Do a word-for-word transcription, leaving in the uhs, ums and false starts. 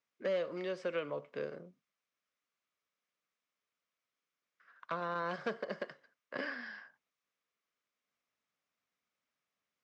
네. 음료수를 먹든. 아.